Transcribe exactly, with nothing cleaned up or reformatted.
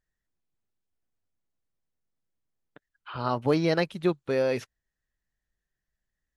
हाँ वही है ना कि जो